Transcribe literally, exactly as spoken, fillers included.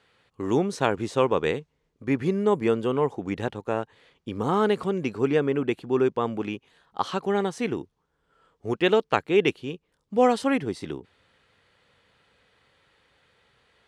Room ছাৰ্ভিচৰ বাবে বিভিন্ন ব্যঞ্জনৰ সুবিধা থকা ইমান এখন দীঘলীয়া মেনু দেখিবলৈ পাম বুলি আশা কৰা নাছিলোঁ। হোটেলত তাকেই দেখি বৰ আচৰিত হৈছিলোঁ।